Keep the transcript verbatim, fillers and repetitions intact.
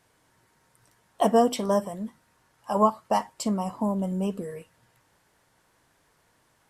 About eleven, I walked back to my home in Maybury.